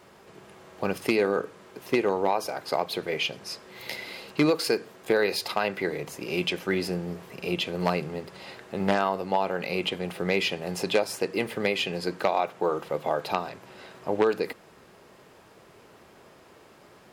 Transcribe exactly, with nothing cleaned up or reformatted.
one of Theodore, Theodore Roszak's observations. He looks at various time periods, the Age of Reason, the Age of Enlightenment, and now the modern Age of Information, and suggests that information is a God word of our time, a word that